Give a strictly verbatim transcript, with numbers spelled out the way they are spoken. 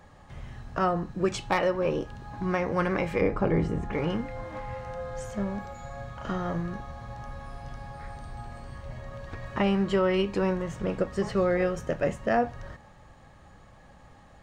Um, which, by the way, my one of my favorite colors is green. So, um, I enjoy doing this makeup tutorial step by step.